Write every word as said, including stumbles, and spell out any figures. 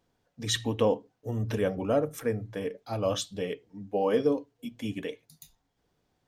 Disputó un triangular frente a los de Boedo y Tigre.